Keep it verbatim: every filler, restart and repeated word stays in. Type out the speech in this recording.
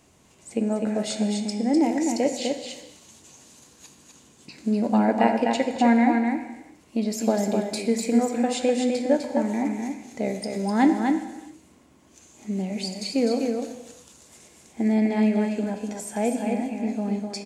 Single crochet into the next stitch. You are back at your corner. You just want to do two single crochets into the corner. There's one, and there's two. And then now you're working up the side here. You're going to